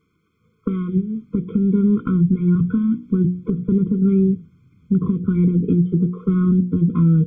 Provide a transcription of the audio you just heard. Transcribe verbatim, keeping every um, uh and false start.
Then, the kingdom of Majorca was definitively incorporated into the crown of Aragon.